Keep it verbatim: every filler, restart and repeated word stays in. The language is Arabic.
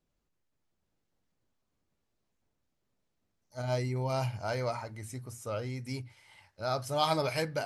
ايوه ايوه يا حاج سيكو الصعيدي. لا بصراحه انا بحب